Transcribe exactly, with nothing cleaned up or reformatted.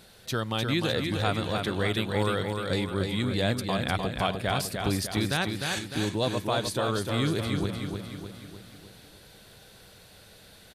To remind to you remind that if you, you haven't left a rating or a, a review yet on Apple Podcasts, please do that. We would love a five-star review if you would.